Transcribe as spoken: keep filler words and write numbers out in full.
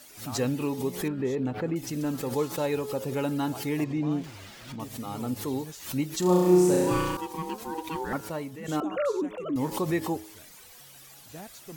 ಜನರು ಗೊತ್ತಿಲ್ಲದೆ ನಕಲಿ ಚಿನ್ನ ತಗೊಳ್ತಾ ಇರೋ ಕಥೆಗಳನ್ನು ನಾನು ಕೇಳಿದ್ದೀನಿ. ಮತ್ತು ನಾನಂತೂ ನಿಜವಾಗ್ಲೂ ಮಾಡ್ತಾ ಇದ್ದೇನಾ ನೋಡ್ಕೋಬೇಕು.